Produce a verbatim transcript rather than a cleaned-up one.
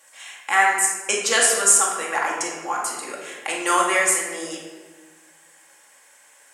And it just was something that I didn't want to do. I know there's a need